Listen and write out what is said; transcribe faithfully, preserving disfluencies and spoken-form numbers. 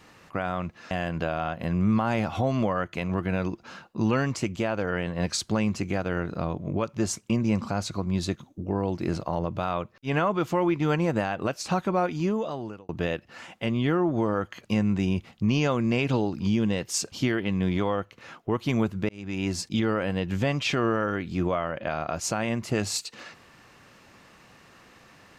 background and uh, and my homework, and we're going to learn together and, and explain together uh, what this Indian classical music world is all about. You know, before we do any of that, let's talk about you a little bit and your work in the neonatal units here in New York, working with babies. You're an adventurer. You are a scientist.